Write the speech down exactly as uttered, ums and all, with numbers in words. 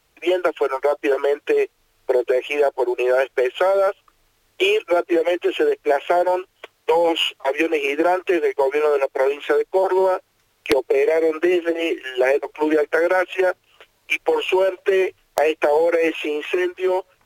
viviendas fueron rápidamente protegidas por unidades pesadas y rápidamente se desplazaron dos aviones hidrantes del gobierno de la provincia de Córdoba que operaron desde el Aeroclub de Altagracia, y por suerte a esta hora ese incendio